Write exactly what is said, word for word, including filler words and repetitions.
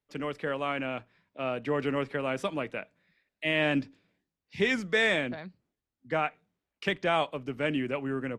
to North Carolina, uh, Georgia, North Carolina, something like that. And his band okay. got kicked out of the venue that we were going to